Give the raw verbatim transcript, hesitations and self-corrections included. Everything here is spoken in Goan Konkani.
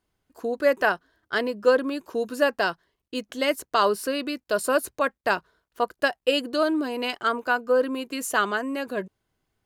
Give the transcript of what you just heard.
खूब येता आनी गरमी खूब जाता इतलेंच पावसय बी तसोच पडटा फक्त एक दोन म्हयने आमकां गरमी ती सामान्य घट